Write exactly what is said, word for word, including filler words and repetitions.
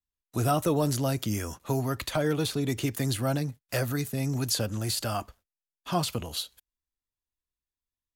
Without the ones like you, who work tirelessly to keep things running, everything would suddenly stop. Hospitals,